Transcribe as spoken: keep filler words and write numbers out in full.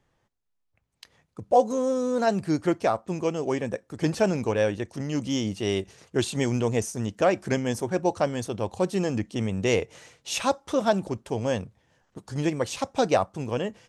그 뻐근한 그 그렇게 아픈 거는 오히려 나- 그 괜찮은 거래요. 이제 근육이 이제 열심히 운동했으니까 그러면서 회복하면서 더 커지는 느낌인데 샤프한 고통은 굉장히 막 샤프하게 아픈 거는